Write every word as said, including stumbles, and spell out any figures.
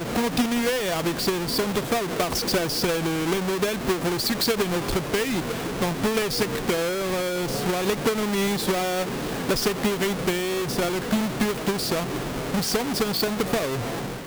continuer avec ce Centerfall parce que c'est le, le modèle pour le succès de notre pays dans tous les secteurs, euh, soit l'économie, soit la sécurité, soit la culture, tout ça. Nous sommes un Centerfall.